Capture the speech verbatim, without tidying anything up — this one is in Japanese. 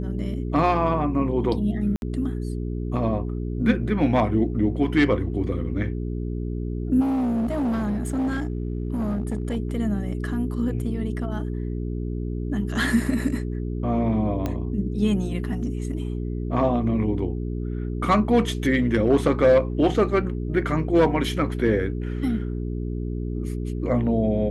ので、ああ、なるほど。気に会いに行ってます。ああ、で、でもまあ旅、旅行といえば旅行だよね。うん、でもまあ、そんな、もうずっと行ってるので、観光っていうよりかは、なんかああ、家にいる感じですね。ああ、なるほど。観光地っていう意味では大阪、大阪で観光はあまりしなくて、はい、あの